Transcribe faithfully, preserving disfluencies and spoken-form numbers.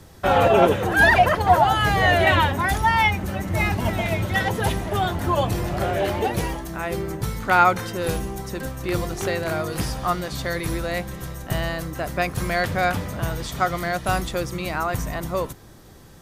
Okay, cool. Yeah. Our legs are cramping. Yes, cool, cool. I'm proud to, to be able to say that I was on this charity relay and that Bank of America, uh, the Chicago Marathon, chose me, Alex, and Hope.